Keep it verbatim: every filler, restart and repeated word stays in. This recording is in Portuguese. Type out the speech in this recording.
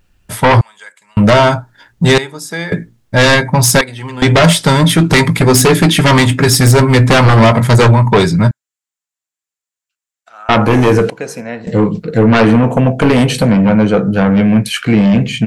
forma, onde é que não dá, e aí você é, consegue diminuir bastante o tempo que você efetivamente precisa meter a mão lá para fazer alguma coisa, né? Ah, beleza, porque assim, né? Eu, eu imagino como cliente também, né? Eu já, já vi muitos clientes,